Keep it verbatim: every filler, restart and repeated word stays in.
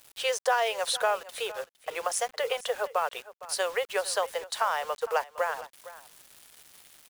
She is dying of scarlet fever, and you must enter into her body, so rid yourself in time of the Black Brown.